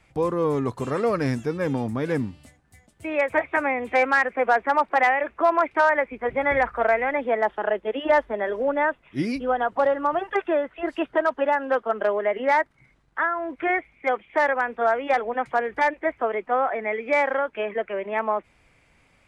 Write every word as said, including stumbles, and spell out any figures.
por los corralones, entendemos, Maylén. Sí, exactamente, Marce. Pasamos para ver cómo estaba la situación en los corralones y en las ferreterías, en algunas. ¿Y? Y bueno, por el momento hay que decir que están operando con regularidad, aunque se observan todavía algunos faltantes, sobre todo en el hierro, que es lo que veníamos